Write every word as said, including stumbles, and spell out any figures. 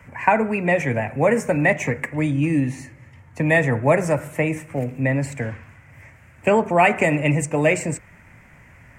How do we measure that? What is the metric we use to measure what is a faithful minister? Philip Ryken in his Galatians